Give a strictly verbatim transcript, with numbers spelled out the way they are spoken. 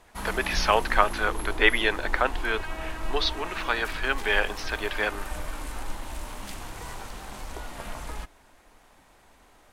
Damit die Soundkarte unter Debian erkannt wird, muss unfreie Firmware installiert werden.